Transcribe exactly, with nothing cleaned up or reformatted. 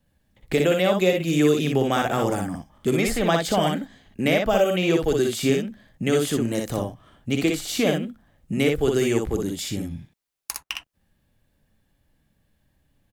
kendo ne oger gi yo imbo mar aorano. Jo-Misri machon ne paro ni yo podho chieng' ne ochung' ne tho, nikech chieng' ne podho yo podho chieng'.